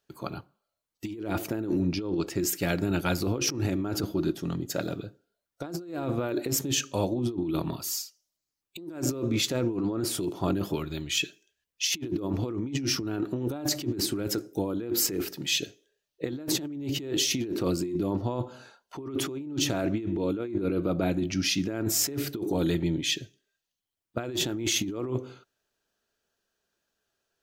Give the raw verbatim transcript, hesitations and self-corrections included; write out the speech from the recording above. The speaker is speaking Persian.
میکنم. دیگه رفتن اونجا و تست کردن غذاهاشون همت خودتون رو میطلبه. غذای اول اسمش آغوز و بولاماس. این غذا بیشتر به عنوان صبحانه خورده میشه. شیر دامها رو میجوشونن اونقدر که به صورت قالب سفت میشه. علتش هم اینه که شیر تازه دامها پروتئین و چربی بالایی داره و بعد جوشیدن سفت و قالبی میشه. بعدش هم این شیرها رو